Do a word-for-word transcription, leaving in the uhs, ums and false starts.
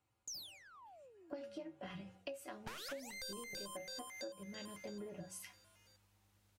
Cualquier par es aún un equilibrio perfecto de mano temblorosa.